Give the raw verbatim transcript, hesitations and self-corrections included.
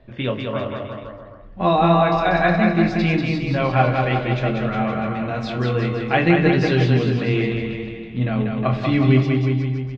Fields Road. Well, Alex, I, I think these teams know how to fake each other out. I mean, that's really, I think the decision was made, you know, a few weeks